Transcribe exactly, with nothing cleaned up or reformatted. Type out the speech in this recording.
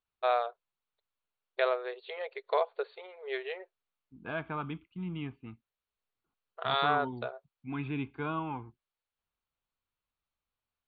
Ah, aquela verdinha que corta assim, miudinho? É aquela bem pequenininha assim. Dá para Ah, o tá. manjericão.